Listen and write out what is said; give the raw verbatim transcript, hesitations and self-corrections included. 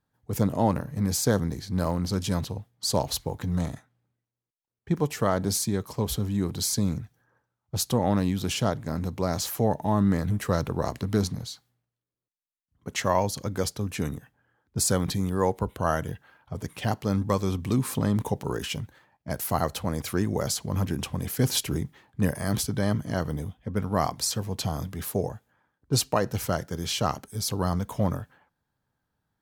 with an owner in his seventies known as a gentle, soft-spoken man. People tried to see a closer view of the scene. A store owner used a shotgun to blast four armed men who tried to rob the business. But Charles Augusto Junior, the seventeen-year-old proprietor of the Kaplan Brothers Blue Flame Corporation at five twenty-three West one hundred twenty-fifth Street near Amsterdam Avenue, had been robbed several times before, despite the fact that his shop is around the corner